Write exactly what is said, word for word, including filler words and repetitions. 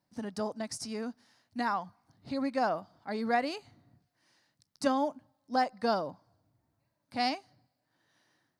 with an adult next to you. Now, here we go. Are you ready? Don't let go. Okay?